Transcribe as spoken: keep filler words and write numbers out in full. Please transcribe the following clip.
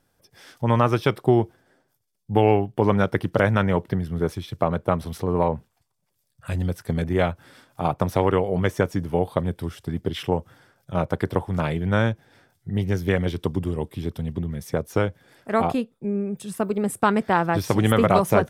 Ono na začiatku bol podľa mňa taký prehnaný optimizmus. Ja si ešte pamätám, som sledoval aj nemecké médiá a tam sa hovorilo o mesiaci dvoch a mne to už vtedy prišlo a, také trochu naivné. My dnes vieme, že to budú roky, že to nebudú mesiace. Roky, a, čo sa budeme spamätávať. Že sa budeme vrácať